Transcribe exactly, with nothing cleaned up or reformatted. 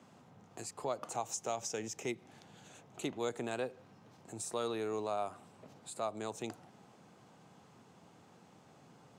It's quite tough stuff, so just keep keep working at it, and slowly it'll uh, start melting.